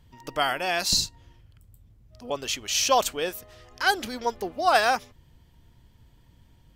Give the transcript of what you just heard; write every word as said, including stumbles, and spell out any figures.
the Baroness, the one that she was shot with, and we want the wire